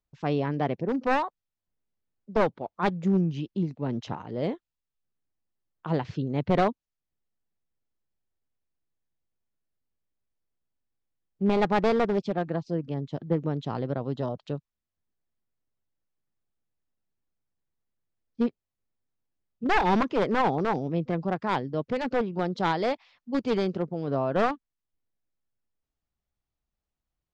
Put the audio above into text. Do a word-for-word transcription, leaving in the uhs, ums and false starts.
fai andare per un po', dopo aggiungi il guanciale, alla fine però. Nella padella dove c'era il grasso del, ghiancia- del guanciale, bravo Giorgio. Sì. No, ma che no, no, mentre è ancora caldo. Appena togli il guanciale, butti dentro il pomodoro.